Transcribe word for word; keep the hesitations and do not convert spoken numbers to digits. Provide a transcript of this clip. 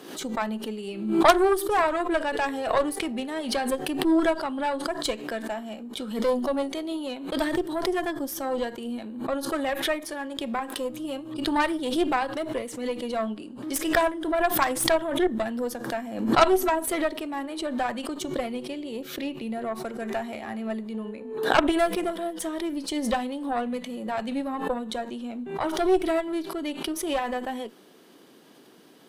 छुपाने के लिए, और वो उस पर आरोप लगाता है और उसके बिना इजाजत के पूरा कमरा उसका चेक करता है। चूहे तो इनको मिलते नहीं है। तो दादी बहुत ही ज्यादा गुस्सा हो जाती है और उसको लेफ्ट राइट चलाने के बाद कहती है कि तुम्हारी यही बात मैं प्रेस में लेके जाऊंगी, जिसके कारण तुम्हारा फाइव स्टार होटल बंद हो सकता है। अब इस बात से डर के मैनेजर दादी को चुप रहने के लिए फ्री डिनर ऑफर करता है आने वाले दिनों में। अब डिनर के दौरान सारे विचेस डाइनिंग हॉल में थे। दादी भी वहाँ पहुंच जाती है और तभी ग्रैंड विच को देख के उसे याद आता है